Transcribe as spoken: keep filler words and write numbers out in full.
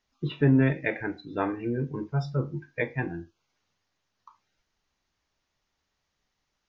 Ich finde, er kann Zusammenhänge unfassbar gut erkennen.